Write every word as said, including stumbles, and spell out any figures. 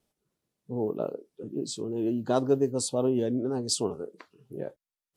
Oh, la, sono i gadget che sparo io, non è che sono. Yeah.